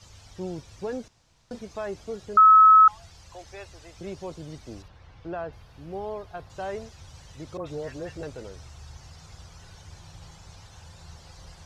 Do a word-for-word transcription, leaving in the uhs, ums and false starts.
to twenty-five percent compared to the three forty D two, plus more uptime because you have less maintenance.